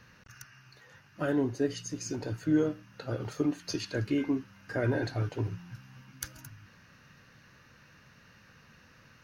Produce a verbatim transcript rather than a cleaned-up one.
Einundsechzig sind dafür, dreiundfünfzig dagegen, keine Enthaltungen.